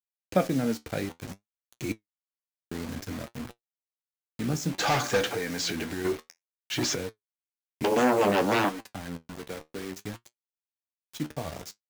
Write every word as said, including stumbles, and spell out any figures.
puffing on his pipe and gazing into nothing. "You mustn't talk that way, Mister DeBrew," she said, blowing a long time in the dark waves yet. She paused,